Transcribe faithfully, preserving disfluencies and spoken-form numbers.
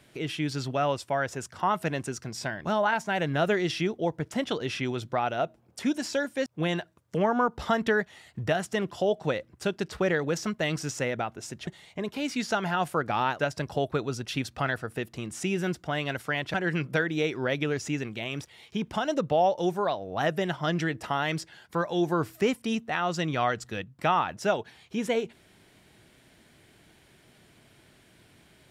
issues as well as far as his confidence is concerned. Well, last night another issue or potential issue was brought up to the surface when former punter Dustin Colquitt took to Twitter with some things to say about the situation. And in case you somehow forgot, Dustin Colquitt was the Chiefs punter for fifteen seasons, playing in a franchise one hundred thirty-eight regular season games. He punted the ball over eleven hundred times for over fifty thousand yards. Good God. So he's a